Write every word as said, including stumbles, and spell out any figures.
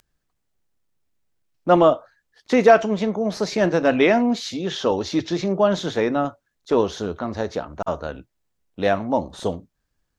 那么这家中兴公司现在的联席首席执行官是谁呢？就是刚才讲到的梁孟松。